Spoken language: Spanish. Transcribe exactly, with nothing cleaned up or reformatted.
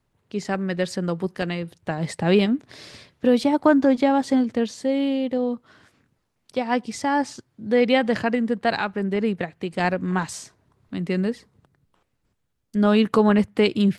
Quizás meterse en dos bootcamp está, está bien, pero ya cuando ya vas en el tercero, ya quizás deberías dejar de intentar aprender y practicar más, ¿me entiendes? No ir como en este